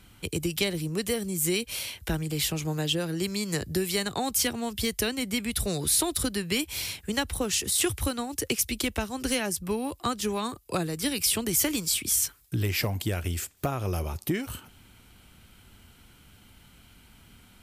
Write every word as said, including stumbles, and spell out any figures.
et des galeries modernisées. Parmi les changements majeurs, les mines deviennent entièrement piétonnes et débuteront au centre de baie. Une approche surprenante expliquée par Andreas Beau, adjoint à la direction des salines suisses. Les gens qui arrivent par la voiture